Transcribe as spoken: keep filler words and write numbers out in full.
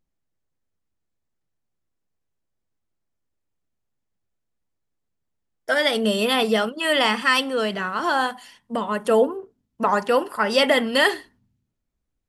Tôi lại nghĩ là giống như là hai người đó ờ, bỏ trốn bỏ trốn khỏi gia đình á.